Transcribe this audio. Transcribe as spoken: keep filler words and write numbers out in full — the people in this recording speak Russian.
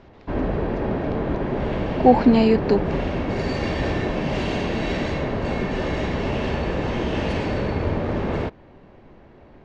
Кухня ютуб.